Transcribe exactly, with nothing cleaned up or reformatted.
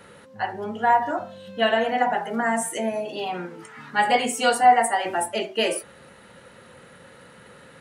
algún rato. Y ahora viene la parte más, eh, eh, más deliciosa de las arepas, el queso.